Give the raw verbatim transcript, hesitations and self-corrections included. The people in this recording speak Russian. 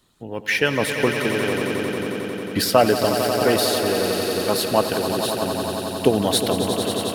Вообще, насколько писали там в прессе, рассматривалось, там, кто у нас там